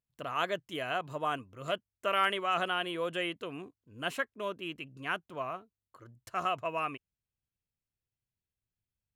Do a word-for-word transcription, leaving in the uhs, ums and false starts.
अत्र आगत्य भवान् बृहत्तराणि वाहनानि योजयितुं न शक्नोति इति ज्ञात्वा क्रुद्धः भवामि।